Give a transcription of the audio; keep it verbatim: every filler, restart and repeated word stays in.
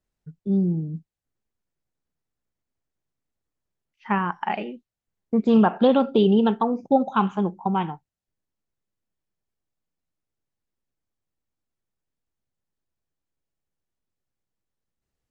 อืมใช่จริงๆแบบเรื่องดนตรีนี่มันต้องพ่วงความสนุกเข้ามาเนาะ